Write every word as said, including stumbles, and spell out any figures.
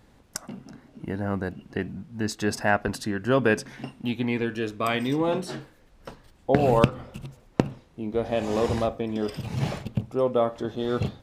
you know, that, that this just happens to your drill bits, you can either just buy new ones, or you can go ahead and load them up in your drill doctor here